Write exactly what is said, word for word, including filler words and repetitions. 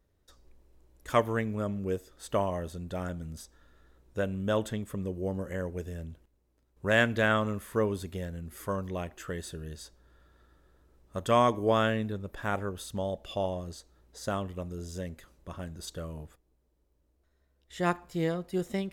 covering them with stars and diamonds, then melting from the warmer air within, ran down and froze again in fern-like traceries. A dog whined, and the patter of small paws sounded on the zinc behind the stove. Jacques Thiel, do you think